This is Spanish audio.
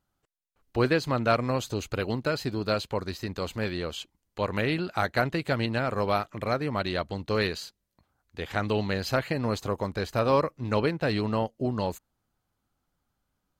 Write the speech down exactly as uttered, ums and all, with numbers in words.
Puedes mandarnos tus preguntas y dudas por distintos medios. Por mail a cantaycamina arroba radiomaria punto es, dejando un mensaje en nuestro contestador noventa y uno uno.